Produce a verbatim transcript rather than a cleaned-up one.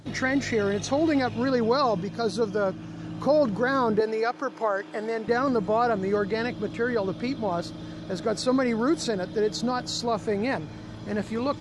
trench here, and it's holding up really well because of the cold ground in the upper part, and then down the bottom, the organic material, the peat moss, has got so many roots in it that it's not sloughing in. And if you look